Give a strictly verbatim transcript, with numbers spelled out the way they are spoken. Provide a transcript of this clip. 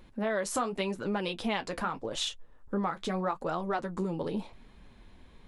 There are some things that money can't accomplish, remarked young Rockwell rather gloomily.